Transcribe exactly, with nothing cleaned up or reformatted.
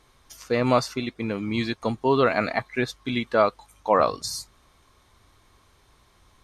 Famous Filipino music composer and actress Pilita Corrales.